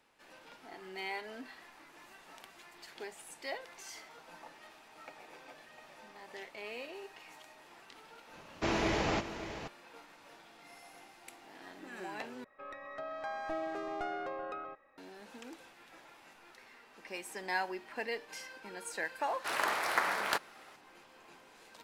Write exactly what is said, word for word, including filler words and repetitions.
and then twist it. Another egg. And hmm. one. Mm-hmm. Okay, so now we put it in a circle.